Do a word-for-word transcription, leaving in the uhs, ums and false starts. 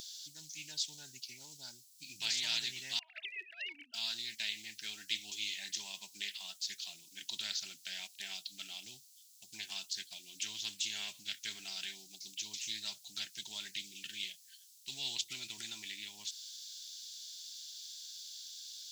एकदम पीला सोना दिखेगा वो दाल भाई। आज आज ये टाइम में प्योरिटी वही है जो आप अपने हाथ से खा लो। मेरे को तो ऐसा लगता है अपने हाथ बना लो, अपने हाथ से खा लो। जो सब्जियां आप घर पे बना रहे हो, मतलब जो चीज़ आपको घर पे क्वालिटी मिल रही है, तो वो हॉस्टल में थोड़ी ना मिलेगी।